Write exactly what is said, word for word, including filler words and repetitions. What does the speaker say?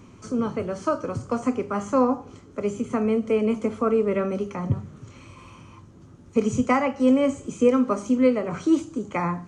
unos de los otros, cosa que pasó precisamente en este foro iberoamericano. Felicitar a quienes hicieron posible la logística